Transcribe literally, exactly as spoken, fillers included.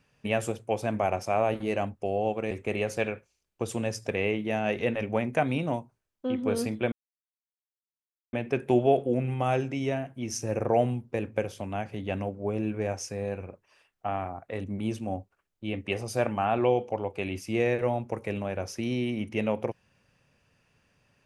tenía a su esposa embarazada y eran pobres, él quería ser pues una estrella en el buen camino y pues Ujú. simplemente tuvo un mal día y se rompe el personaje, ya no vuelve a ser ah, el mismo y empieza a ser malo por lo que le hicieron, porque él no era así y tiene otros